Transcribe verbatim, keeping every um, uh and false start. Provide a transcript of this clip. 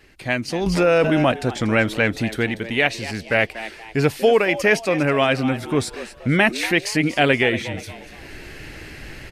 Cancelled. Uh, we might touch on Ram Slam T twenty, but the Ashes is back. There's a four-day test on the horizon, and of course, match-fixing allegations.